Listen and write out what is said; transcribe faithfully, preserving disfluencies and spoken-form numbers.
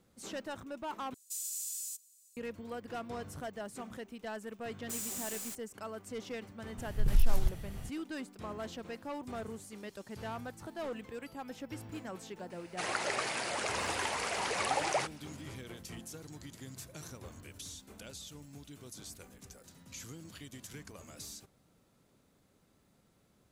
შეთანხმება ამ რებულად გამოაცხადა სომხეთი და აზერბაიჯანი ვითარების ესკალაციაში ერთმანეთს ადანაშაულებენ. ძიუდოისტმა ლაშა ბექაურმა რუსი მეტოქე დაამარცხა და ოლიმპიური თამაშების ფინალში გადავიდა. ჰოლდინგი ჰერეთი წარმოგიდგენთ ახალ ამბებს დასო მოდებაძესთან ერთად. ჩვენ ვყიდით რეკლამას.